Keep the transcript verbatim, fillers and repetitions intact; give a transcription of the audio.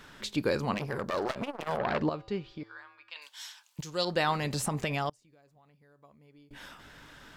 do you guys want to hear about? Let me know. I'd love to hear, and we can drill down into something else you guys want to hear about, maybe